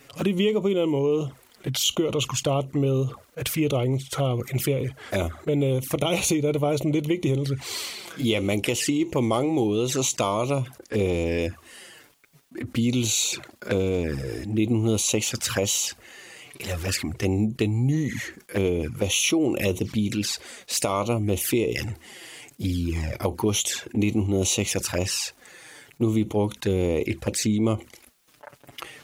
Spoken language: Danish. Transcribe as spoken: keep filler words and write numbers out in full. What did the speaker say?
Og det virker på en eller anden måde lidt skørt at skulle starte med, at fire drenge tager en ferie. Ja. Men øh, for dig at se, der er det faktisk en lidt vigtig hændelse. Ja, man kan sige på mange måder, så starter øh, Beatles øh, nitten seksogtres, eller hvad skal man, den, den nye øh, version af The Beatles starter med ferien i øh, august nitten seksogtres. Nu har vi brugt øh, et par timer